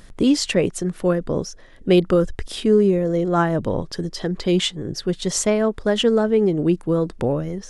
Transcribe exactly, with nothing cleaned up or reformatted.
These traits and foibles made both peculiarly liable to the temptations which assail pleasure-loving and weak-willed boys.